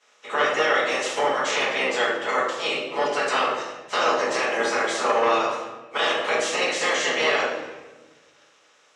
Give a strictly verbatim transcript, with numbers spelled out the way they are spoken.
Right there against former champions or, or multi-time title contenders there. So, uh, man, good stakes there. Should be a